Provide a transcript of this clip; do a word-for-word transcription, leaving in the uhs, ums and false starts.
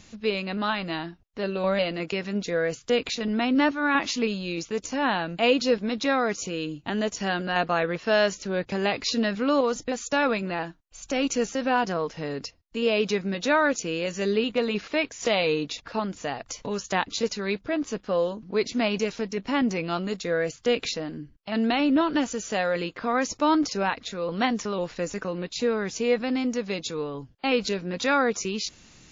Being a minor, the law in a given jurisdiction may never actually use the term age of majority, and the term thereby refers to a collection of laws bestowing the status of adulthood. The age of majority is a legally fixed age, concept, or statutory principle, which may differ depending on the jurisdiction, and may not necessarily correspond to actual mental or physical maturity of an individual. Age of majority